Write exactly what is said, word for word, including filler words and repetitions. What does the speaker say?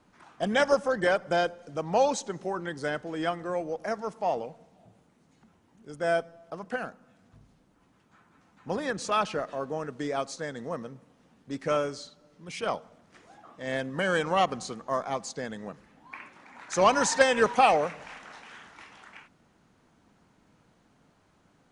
And never forget that the most important example a young girl will ever follow is that of a parent. Malia and Sasha are going to be outstanding women because Michelle and Marion Robinson are outstanding women. So understand your power.